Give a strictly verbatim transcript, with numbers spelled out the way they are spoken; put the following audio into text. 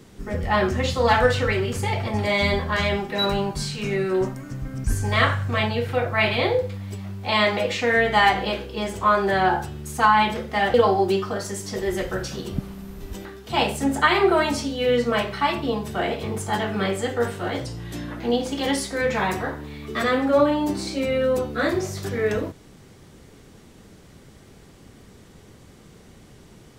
Um, push the lever to release it, and then I am going to snap my new foot right in and make sure that it is on the side that the needle will be closest to the zipper teeth. Okay, since I am going to use my piping foot instead of my zipper foot, I need to get a screwdriver, and I'm going to unscrew